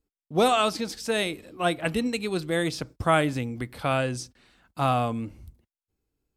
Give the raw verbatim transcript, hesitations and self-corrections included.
Well, I was just gonna say, like, I didn't think it was very surprising because, um,